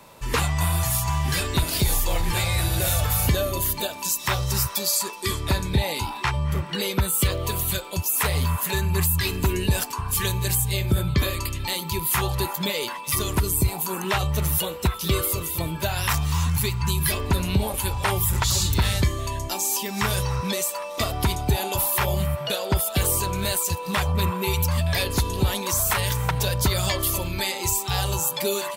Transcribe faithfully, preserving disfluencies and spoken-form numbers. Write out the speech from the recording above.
geef voor mij love, love. Dat is, dat is tussen u en mij. Problemen zetten we opzij. Vlinders in de lucht, vlinders in mijn buik. En je voelt het mee. Zorgen zijn voor later, want ik leef voor vandaag. Ik weet niet wat me morgen overkomt. En als je me mist, pak je telefoon. Bel of sms, het maakt me niet uit. Zolang je zegt dat je houdt van mij, is alles goed.